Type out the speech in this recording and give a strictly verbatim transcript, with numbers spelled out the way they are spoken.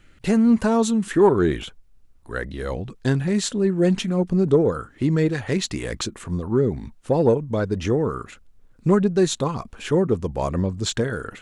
Ten thousand furies!" Greg yelled, and hastily wrenching open the door, he made a hasty exit from the room, followed by the jurors. Nor did they stop, short of the bottom of the stairs.